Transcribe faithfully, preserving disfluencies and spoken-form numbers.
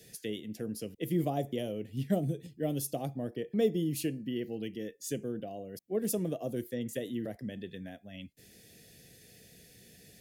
state in terms of if you've I P O'd, you're on the you're on the stock market, maybe you shouldn't be able to get S I B R dollars. What are some of the other things that you recommended in that lane?